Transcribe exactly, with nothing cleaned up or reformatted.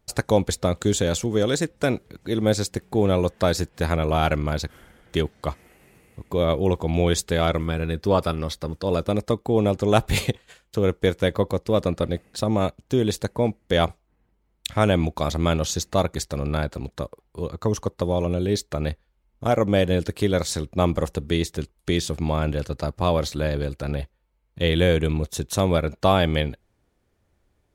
Tästä kompista on kyse ja Suvi oli sitten ilmeisesti kuunnellut tai sitten hänellä on äärimmäisen tiukka ulkomuisti Iron Maidenin tuotannosta, mutta oletan, että on kuunneltu läpi suurin piirtein koko tuotanto, niin sama tyylistä komppia hänen mukaansa. Mä en ole siis tarkistanut näitä, mutta aika uskottava oloinen lista, niin Iron Maidenilta, Killersilta, Number of the Beastilta, Peace of Mindilta tai Power Slaveilta niin ei löydy, mutta sitten Somewhere in Timein